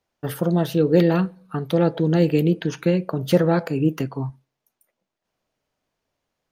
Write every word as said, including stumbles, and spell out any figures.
Transformazio gela antolatu nahi genituzke kontserbak egiteko.